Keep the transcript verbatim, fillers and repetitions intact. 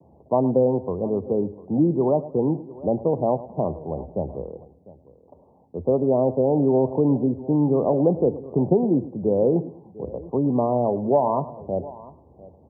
Funding for Interfaith's New Directions Mental Health Counseling Center. The thirty-ninth Annual Quincy Senior Olympics continues today with a three-mile walk at